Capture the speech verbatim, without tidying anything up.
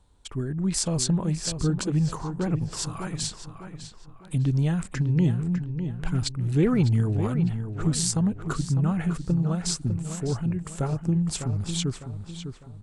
we saw some icebergs of incredible size, and in the afternoon passed very near one whose summit could not have been less than four hundred fathoms from the surface.